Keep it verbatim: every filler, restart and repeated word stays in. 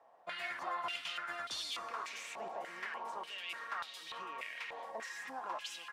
When you go to sleep at night, so very far from here, and snuggle up so